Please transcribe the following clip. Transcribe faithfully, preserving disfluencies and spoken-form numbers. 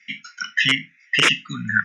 พิพิชิตกุลครับ